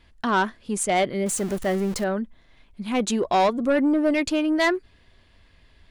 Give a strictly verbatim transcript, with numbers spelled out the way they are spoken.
"Ah," he said, in a sympathizing tone, "and had you all the burden of entertaining them?"